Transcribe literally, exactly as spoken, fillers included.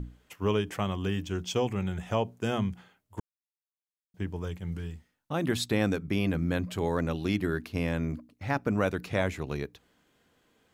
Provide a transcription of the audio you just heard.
really trying to lead your children and help them grow the people they can be. I understand that being a mentor and a leader can happen rather casually. At